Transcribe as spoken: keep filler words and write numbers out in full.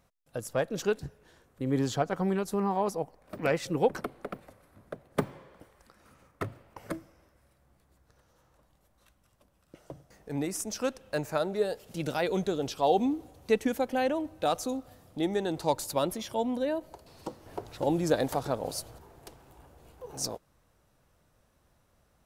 Als zweiten Schritt nehmen wir diese Schalterkombination heraus, auch leichten Ruck. Im nächsten Schritt entfernen wir die drei unteren Schrauben der Türverkleidung. Dazu nehmen wir einen Torx zwanzig Schraubendreher, schrauben diese einfach heraus. So.